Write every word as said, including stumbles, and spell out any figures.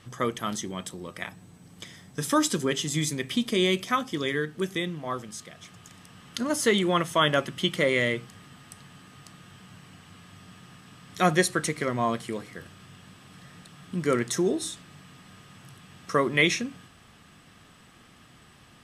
protons you want to look at. The first of which is using the p K A calculator within Marvin Sketch. And let's say you want to find out the p K A of this particular molecule here. You can go to Tools, Protonation,